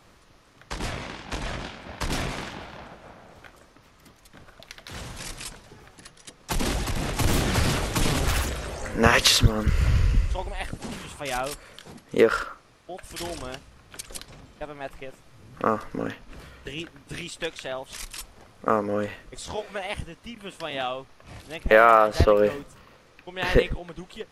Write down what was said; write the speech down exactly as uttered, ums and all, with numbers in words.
Netjes man. Zal ik hem echt typisch van jou? Hier. Godverdomme. Ik heb een medkit. Ah, mooi. Drie, drie stuk zelfs. Ah, mooi. Ik schrok me echt de types van jou. Denk, ja, sorry. Kom jij in één keer om het hoekje?